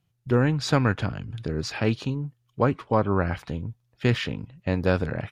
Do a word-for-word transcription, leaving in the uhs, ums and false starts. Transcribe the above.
During summertime there is hiking, whitewater rafting, fishing and other activities.